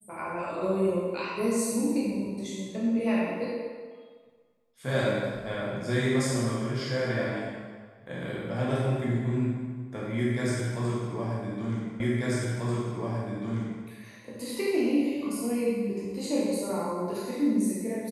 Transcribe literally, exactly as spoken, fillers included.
على قضايا وأحداث ممكن ما كنتش مهتم بيها قبل كده. فعلا فعلا زي مثلا ما بيقول الشاعر يعني آه، بهدف ممكن يكون تغيير جذري في نظرة الواحد للدنيا تغيير جذري في نظرة الواحد للدنيا طب تفتكر ليه في قصايد بتنتشر بسرعة وتختفي من الذاكرة